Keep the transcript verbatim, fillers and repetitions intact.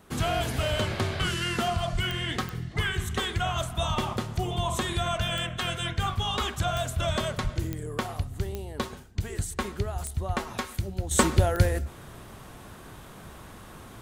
Cigarette.